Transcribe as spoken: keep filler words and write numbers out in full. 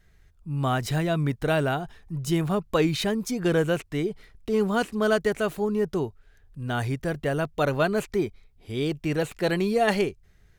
माझ्या या मित्राला जेव्हा पैशांची गरज असते तेव्हाच मला त्याचा फोन येतो, नाहीतर त्याला पर्वा नसते हे तिरस्करणीय आहे.